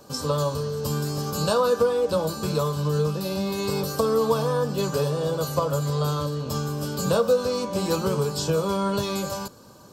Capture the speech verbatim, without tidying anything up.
Love, now I pray don't be unruly, for when you're in a foreign land, now believe me you'll rue it surely.